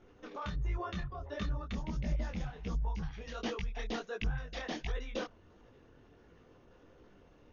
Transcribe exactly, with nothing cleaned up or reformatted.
The party when they bust them low today, I gotta jump up. We love the weekend cause the girls get ready to